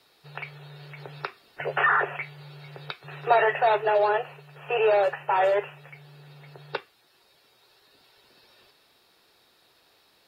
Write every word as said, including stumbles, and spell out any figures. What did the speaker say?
Motor twelve oh one, C D O expired.